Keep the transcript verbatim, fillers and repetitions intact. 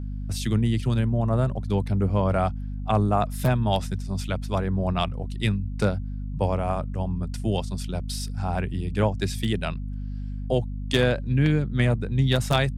Alltså tjugonio kronor i månaden, och då kan du höra alla fem avsnitt som släpps varje månad och inte bara de två som släpps här i gratisfeeden. Och eh, nu med nya sajten